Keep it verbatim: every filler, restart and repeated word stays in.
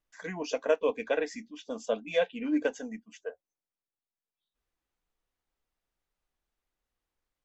tribu sakratuak ekarri zituzten zaldiak irudikatzen dituzte.